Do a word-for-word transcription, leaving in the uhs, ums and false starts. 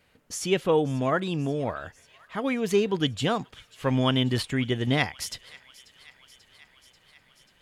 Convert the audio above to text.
C F O Marty Moore how he was able to jump from one industry to the next.